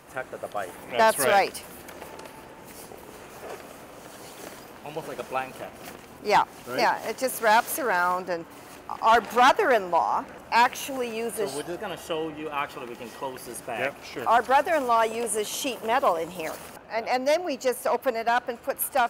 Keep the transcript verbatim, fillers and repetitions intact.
protect the bike. That's, That's right. right. Almost like a blanket. Yeah, right? yeah, it just wraps around, and our brother-in-law actually uses... So we're just going to show you, actually, we can close this bag. Yep, sure. Our brother-in-law uses sheet metal in here, and, and then we just open it up and put stuff